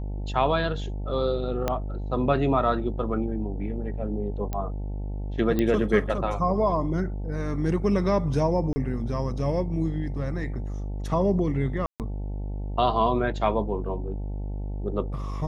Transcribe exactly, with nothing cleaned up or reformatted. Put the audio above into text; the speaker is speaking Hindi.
छावा यार श- अ, रा- संभाजी महाराज के ऊपर बनी हुई मूवी है मेरे ख्याल में ये तो, हाँ। शिवाजी का अच्छा जो अच्छा बेटा अच्छा, था। छावा। मैं अ, मेरे को लगा आप जावा बोल रहे हो। जावा जावा मूवी भी तो है ना एक। छावा बोल रहे हो क्या? हाँ हाँ, मैं छावा बोल रहा हूँ भाई, मतलब। हाँ